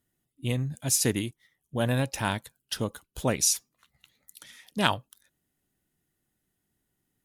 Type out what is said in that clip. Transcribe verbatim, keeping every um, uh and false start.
in a city when an attack took place. Now,